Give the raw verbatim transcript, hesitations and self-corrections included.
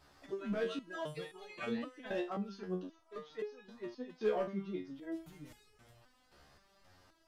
But you know, I'm looking at it, I'm just saying, well, it's, it's, it's, it's, it's an R P G, it's a J R P G game.